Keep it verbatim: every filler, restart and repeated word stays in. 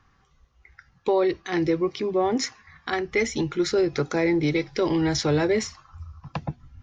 Paul and the Broken Bones antes incluso de tocar en directo una sola vez.